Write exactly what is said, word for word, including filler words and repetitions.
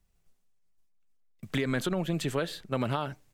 Bliver man så nogensinde tilfreds, når man har